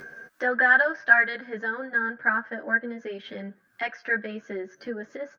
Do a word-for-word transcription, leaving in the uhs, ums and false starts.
Delgado started his own nonprofit organization, Extra Bases, to assist